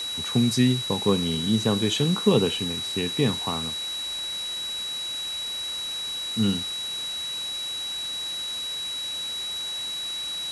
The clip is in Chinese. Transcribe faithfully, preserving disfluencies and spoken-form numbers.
冲击，包括你印象最深刻的是哪些变化呢？嗯